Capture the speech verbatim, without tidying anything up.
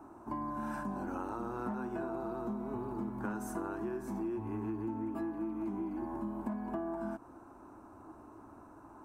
Рая, касаясь дверей.